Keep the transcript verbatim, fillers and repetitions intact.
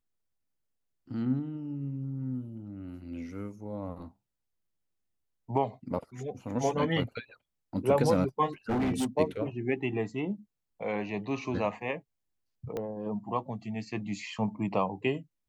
Hmm, je vois. Bon, Bah, franch- mon, franchement, je mon suis d'accord ami, avec toi. En tout là, cas, moi, ça m'a je fait pense, plaisir de oui, je discuter avec pense que toi. je vais te laisser. Euh, j'ai d'autres choses Ouais. à faire. Euh, on pourra continuer cette discussion plus tard, OK?